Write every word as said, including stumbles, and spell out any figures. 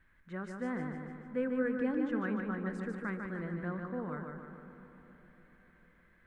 Just then, they were again joined by Mister Franklin and Belcour.